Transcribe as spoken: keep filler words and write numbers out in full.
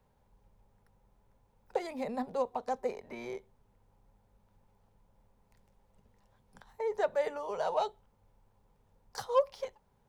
ก็ยังเห็นทำตัวปกติดีใครจะไปรู้แล้วว่าเขาคิด